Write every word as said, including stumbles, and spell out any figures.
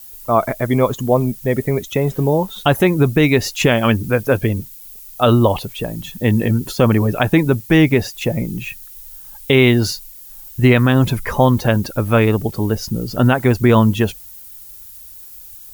Uh, have you noticed one maybe thing that's changed the most? I think the biggest change, I mean, there, there's been a lot of change in, in so many ways. I think the biggest change is the amount of content available to listeners. And that goes beyond just